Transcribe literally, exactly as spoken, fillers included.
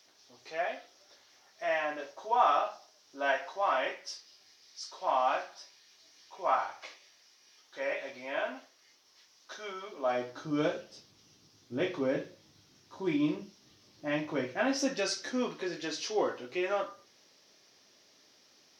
Okay? And qua, like quite, squat, quack. Okay, again. Ku, like quit, liquid, queen, and quick. And I said just ku because it's just short, okay? Not